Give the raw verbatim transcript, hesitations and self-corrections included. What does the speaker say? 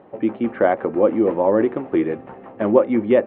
help you keep track of what you have already completed and what you've yet